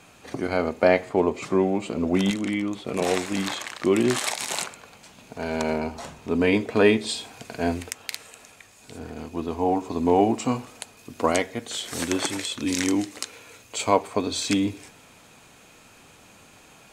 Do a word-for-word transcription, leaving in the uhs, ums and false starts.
You have a bag full of screws and wheel wheels and all these goodies. Uh, the main plates and uh, with a hole for the motor, the brackets, and this is the new top for the C